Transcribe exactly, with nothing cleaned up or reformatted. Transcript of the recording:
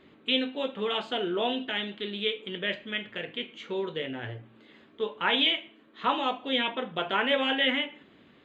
इनको थोड़ा सा लॉन्ग टाइम के लिए इन्वेस्टमेंट करके छोड़ देना है। तो आइए हम आपको यहाँ पर बताने वाले हैं